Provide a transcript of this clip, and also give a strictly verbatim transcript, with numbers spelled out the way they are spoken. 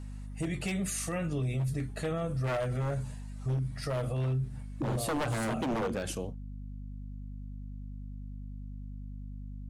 He became friendly with the camel driver who traveled alongside. 现在好像并没有在说。